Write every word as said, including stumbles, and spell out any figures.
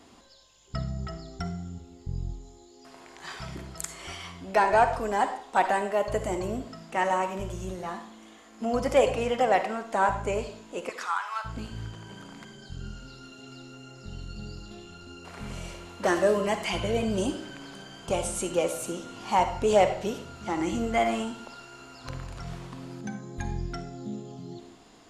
ගඟක් උනත් පටන් ගත්ත තැනින් ගලාගෙන ගිහිල්ලා මූදට එක ඉරට වැටුණු තාත්තේ ඒක කානුවක් නේ. ගඟ උනත් හැඩ වෙන්නේ ගැස්සි ගැස්සි හැපි හැපි යන හින්දානේ.